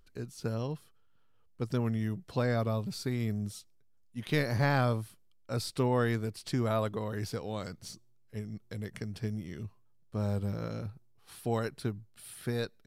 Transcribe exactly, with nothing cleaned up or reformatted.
itself. But then when you play out all the scenes, you can't have a story that's two allegories at once and, and it continue. But uh, for it to fit